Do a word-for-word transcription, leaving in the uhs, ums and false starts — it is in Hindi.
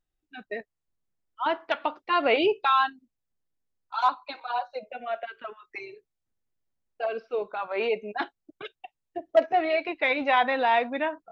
जाते हैं। हाँ टपकता भाई कान, आँख के पास एकदम आता था वो तेल। सरसों का भाई इतना मतलब ये कि कहीं जाने लायक भी ना।